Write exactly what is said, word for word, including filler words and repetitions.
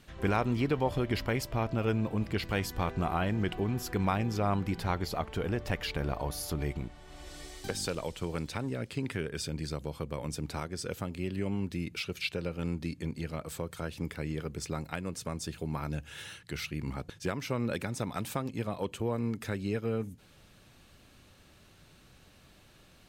Wir laden jede Woche Gesprächspartnerinnen und Gesprächspartner ein, mit uns gemeinsam die tagesaktuelle Textstelle auszulegen. Bestsellerautorin Tanja Kinkel ist in dieser Woche bei uns im Tagesevangelium, die Schriftstellerin, die in ihrer erfolgreichen Karriere bislang einundzwanzig Romane geschrieben hat. Sie haben schon ganz am Anfang Ihrer Autorenkarriere